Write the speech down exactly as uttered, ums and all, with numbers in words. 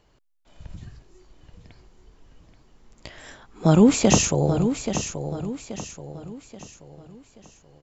маруся шоу маруся шоу маруся шоу маруся шоу маруся шоу